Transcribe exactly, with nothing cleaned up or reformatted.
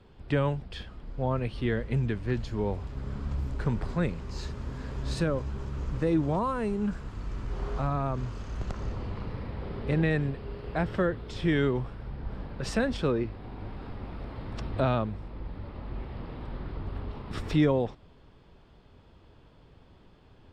don't want to hear individual complaints. So they whine um, in an effort to essentially um, feel